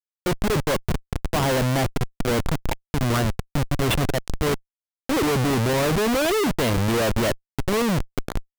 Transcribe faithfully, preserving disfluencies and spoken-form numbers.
Fire message or one information that it would be more than anything you have yet to